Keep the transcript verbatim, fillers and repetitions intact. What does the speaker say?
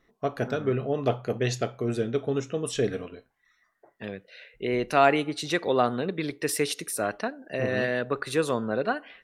Hakikaten böyle on dakika beş dakika üzerinde konuştuğumuz şeyler oluyor. Evet. E, tarihe geçecek olanlarını birlikte seçtik zaten. E, bakacağız onlara da.